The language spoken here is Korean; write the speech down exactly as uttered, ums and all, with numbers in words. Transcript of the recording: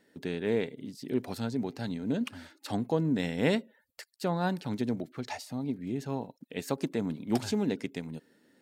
모델을 벗어나지 못한 이유는 정권 내에 특정한 경제적 목표를 달성하기 위해서 애썼기 때문이 욕심을 냈기 때문이요.